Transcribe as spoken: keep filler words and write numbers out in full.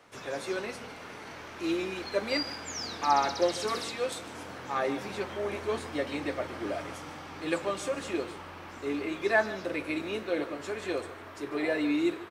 operaciones, y también a consorcios, a edificios públicos y a clientes particulares. En los consorcios, el, el gran requerimiento de los consorcios se podría dividir